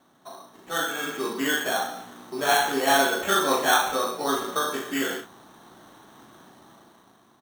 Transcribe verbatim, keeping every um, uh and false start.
turned it into a beer tap. We've actually added a turbo tap so it pours a perfect beer.